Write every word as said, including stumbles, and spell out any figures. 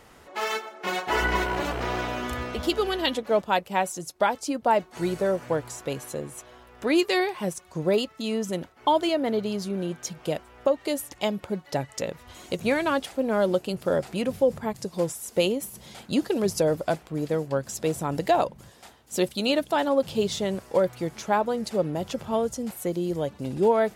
The Keep It one hundred Girl podcast is brought to you by Breather Workspaces. Breather has great views and all the amenities you need to get focused and productive. If you're an entrepreneur looking for a beautiful, practical space, you can reserve a Breather Workspace on the go. So if you need a final location, or if you're traveling to a metropolitan city like New York,